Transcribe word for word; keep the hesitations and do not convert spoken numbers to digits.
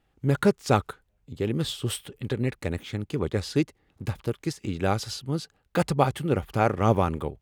مےٚ کھژ ژکھ ییٚلہ مےٚ سُست انٹرنیٹ کنیکشن کہ وجہ سۭتۍ دفتر کس اجلاسس منٛز کتھ باتھِ ہُند رفتار راوان گوٚو۔